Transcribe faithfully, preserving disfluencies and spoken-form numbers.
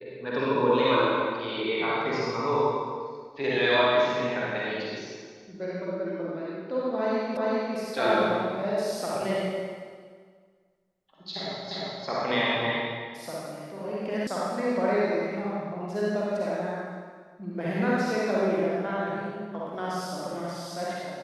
मैं तुमको बोलने ही वाला था कि एक आखिरी सुना दो, फिर और किसी दिन करते हैं ये चीज। बिल्कुल बिल्कुल भाई, तो भाई इसका चलो। जवाब है सपने। अच्छा अच्छा, सपने अपने। सपने तो वही कह, सपने बड़े देखना, मंजिल तक चलना, मेहनत से कभी डरना नहीं, अपना सपना सच करना।